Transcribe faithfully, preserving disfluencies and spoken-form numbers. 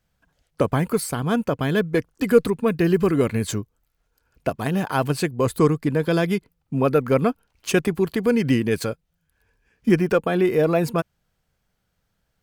तपाईँको सामान तपाईँलाई व्यक्तिगत रूपमा डेलिभर गर्नेछु। तपाईँलाई आवश्यक वस्तुहरू किन्नका लागि मद्दत गर्न क्षतिपूर्ति पनि दिइनेछ। यदि तपाईँले एयरलाइन्समा